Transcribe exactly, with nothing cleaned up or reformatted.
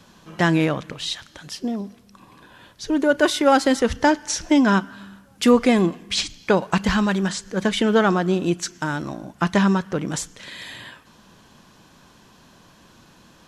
ってあげようとおっしゃったんですね。それで私は先生二つ目が条件ピシッと当てはまります。私のドラマにいつあの当てはまっております。